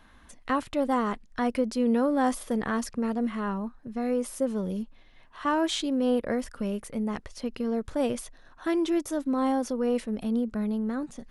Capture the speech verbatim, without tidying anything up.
After that, I could do no less than ask Madam How, very civilly, how she made earthquakes in that particular place, hundreds of miles away from any burning mountain.